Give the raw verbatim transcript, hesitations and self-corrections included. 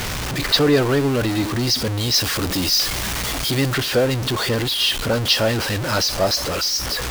Victoria regularly decreased Vanessa for this, even referring to her grandchildren as bastards.